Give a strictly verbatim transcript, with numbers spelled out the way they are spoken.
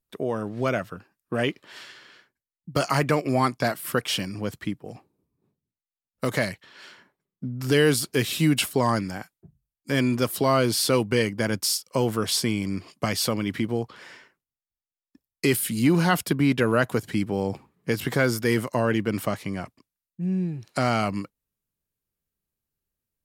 or whatever, right? But I don't want that friction with people. Okay. There's a huge flaw in that. And the flaw is so big that it's overseen by so many people. If you have to be direct with people, it's because they've already been fucking up. Mm. Um,